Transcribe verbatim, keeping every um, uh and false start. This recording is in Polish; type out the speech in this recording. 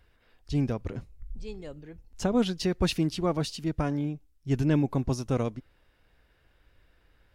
Dzień dobry. Dzień dobry. Całe życie poświęciła właściwie pani jednemu kompozytorowi.